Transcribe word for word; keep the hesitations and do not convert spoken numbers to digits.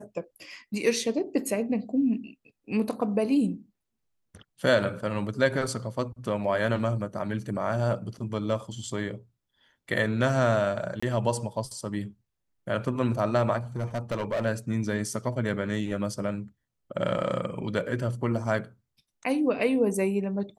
دي إرشادات بتساعدنا نكون متقبلين. فعلا فعلا، وبتلاقي كده ثقافات معينة مهما اتعاملت معاها بتفضل لها خصوصية، كأنها ليها بصمة خاصة بيها. يعني بتفضل متعلقة معاك كده حتى لو بقالها سنين، زي الثقافة اليابانية مثلا. آه ودقتها في كل حاجة. أيوة أيوة، زي لما